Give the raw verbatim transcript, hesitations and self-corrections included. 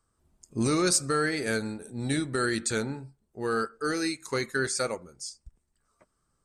Louisbury and Newburyton were early Quaker settlements.